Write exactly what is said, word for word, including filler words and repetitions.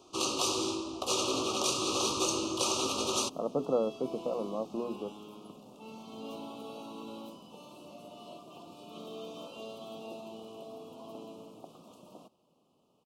على فكرة الست تعمل معاه فلوس بس.